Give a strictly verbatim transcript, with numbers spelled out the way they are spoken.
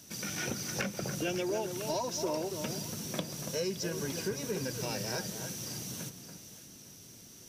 Then the rope also aids in retrieving the kayak.